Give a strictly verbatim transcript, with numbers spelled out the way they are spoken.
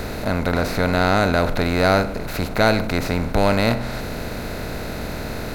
en relación a la austeridad fiscal que se impone